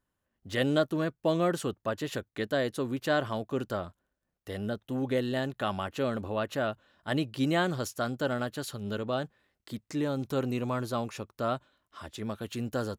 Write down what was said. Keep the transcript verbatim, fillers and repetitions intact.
जेन्ना तुवें पंगड सोदपाचे शक्यतायेचो विचार हांव करतां, तेन्ना तूं गेल्ल्यान कामाच्या अणभवाच्या आनी गिन्यान हस्तांतरणाच्या संदर्भांत कितलें अंतर निर्माण जावंक शकता हाची म्हाका चिंता जाता.